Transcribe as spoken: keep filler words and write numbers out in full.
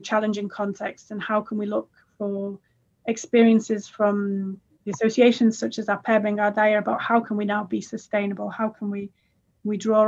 challenging contexts, and how can we look for experiences from the associations such as Apeb and Gardaia about how can we now be sustainable, how can we we draw